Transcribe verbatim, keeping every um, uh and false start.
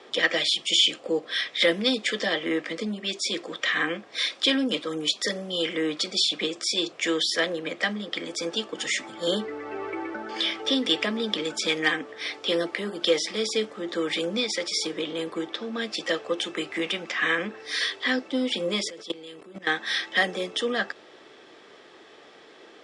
加大是只是个人内出大率碰到你别自古堂，这路你都女真你率记得是别自就三你们当年给了真的古做属于。天地当年给了真人，天个表个 gas 来些古都人内实际是为连古托马记得古做被决定堂，他对人内实际连古呢，蓝天中了。